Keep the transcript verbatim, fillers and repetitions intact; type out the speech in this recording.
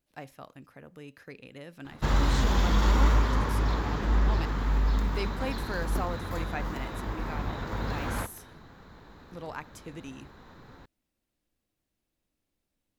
I felt incredibly creative, and I felt so they played for a solid forty-five minutes, and we got a nice little activity